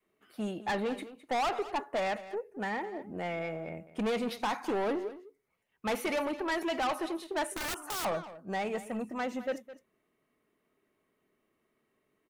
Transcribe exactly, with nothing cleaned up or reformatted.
que a gente pode estar perto, né, né, que nem a gente está aqui hoje, mas seria muito mais legal se a gente estivesse numa sala, né, ia ser muito mais divertido.